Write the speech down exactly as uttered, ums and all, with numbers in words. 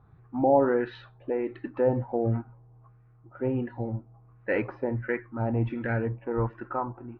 Morris played Denholm Reynholm, the eccentric managing director of the company.